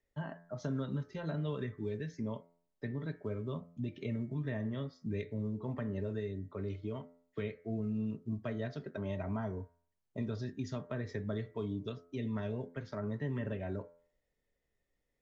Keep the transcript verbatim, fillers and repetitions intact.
Ah, o sea, no, no estoy hablando de juguetes, sino tengo un recuerdo de que en un cumpleaños de un compañero del colegio fue un, un payaso que también era mago. Entonces hizo aparecer varios pollitos y el mago personalmente me regaló